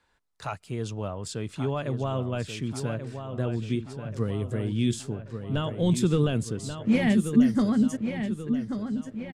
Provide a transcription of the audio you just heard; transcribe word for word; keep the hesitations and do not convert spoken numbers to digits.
khaki as well. So if you are a wildlife well. so shooter, wildlife that would be shooter, very, very useful. Very, now very onto useful. the lenses. Now yes, onto the lenses. Now onto, yes, onto the lenses. Now onto, yes.